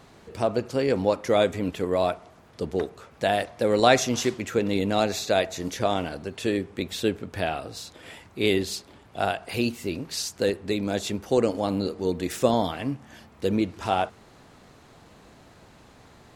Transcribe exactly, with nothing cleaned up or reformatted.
publicly and what drove him to write the book, that the relationship between the United States and China, the two big superpowers, is, uh, he thinks, the, the most important one that will define the mid-part